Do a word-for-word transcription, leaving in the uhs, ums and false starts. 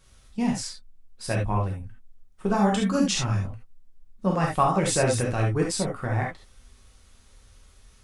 "Yes," said Pauline, "for thou art a good child, though my father says that thy wits are cracked."